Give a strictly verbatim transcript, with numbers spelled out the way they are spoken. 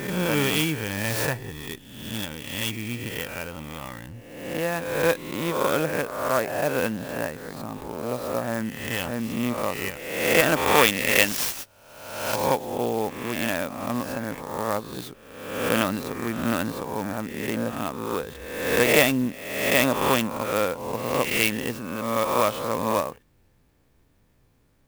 even in a second, you know, maybe you could get better than Lauren. Yeah, but you've got to look at, like, Everton today, for example. They lost at home, yeah. home to Newcastle. Yeah. Getting a point against, or, or, you know, I'm not saying it's horrible, because we're not in the top, we're not in the top form, we haven't been looking up the woods. But getting, getting a point off a, off a top team that isn't the worst result in the world.